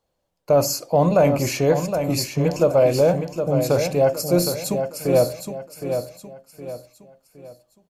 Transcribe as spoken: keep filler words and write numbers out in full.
Das Online-Geschäft ist mittlerweile unser stärkstes Zugpferd.